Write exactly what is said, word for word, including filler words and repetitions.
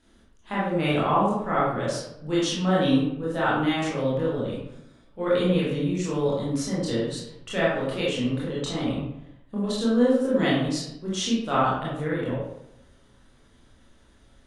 having made all the progress which money without natural ability, or any of the usual incentives to application could attain, and was to live the Rennies, which she thought a very ill.